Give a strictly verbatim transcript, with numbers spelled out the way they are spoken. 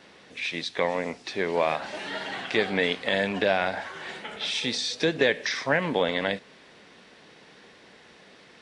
she's going to uh, give me. And uh, she stood there trembling, and I